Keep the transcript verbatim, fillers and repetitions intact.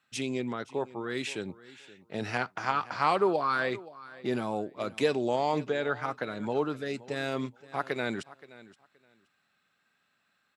in my corporation, and how how how do I, you know, uh, get along better? How can I motivate them? How can I understand?